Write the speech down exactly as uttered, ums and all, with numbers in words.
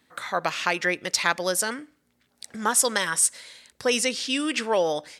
carbohydrate metabolism. Muscle mass plays a huge role